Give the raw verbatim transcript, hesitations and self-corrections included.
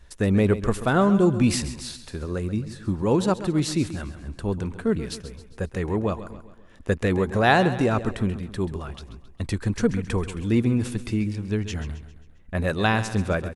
They made a profound obeisance to the ladies, who rose up to receive them and told them courteously that they were welcome, that they were glad of the opportunity to oblige them and to contribute towards relieving the fatigues of their journey, and at last invited